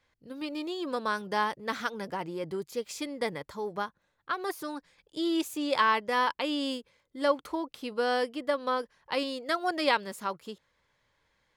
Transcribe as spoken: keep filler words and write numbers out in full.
ꯅꯨꯃꯤꯠ ꯅꯤꯅꯤꯒꯤ ꯃꯃꯥꯡꯗ ꯅꯍꯥꯛꯅ ꯒꯥꯔꯤ ꯑꯗꯨ ꯆꯦꯛꯁꯤꯟꯗꯅ ꯊꯧꯕ ꯑꯃꯁꯨꯡ ꯏ ꯁꯤ ꯑꯥꯔꯗ ꯑꯩ ꯂꯧꯊꯣꯛꯈꯤꯕꯒꯤꯗꯃꯛ ꯑꯩ ꯅꯉꯣꯟꯗ ꯌꯥꯝꯅ ꯁꯥꯎꯈꯤ꯫